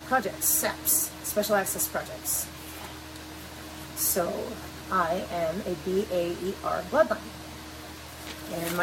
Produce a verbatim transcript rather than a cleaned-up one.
projects, S A Ps, Special Access Projects. So I am a B A E R bloodline. And my